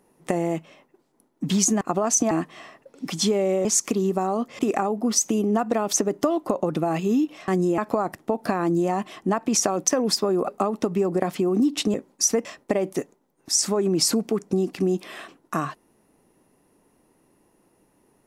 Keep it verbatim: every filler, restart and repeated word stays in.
té význam a vlastne kde skrýval, tý Augustín nabral v sebe toľko odvahy, ani ako akt pokánia napísal celú svoju autobiografiu, nič ne svet pred svojimi súputníkmi a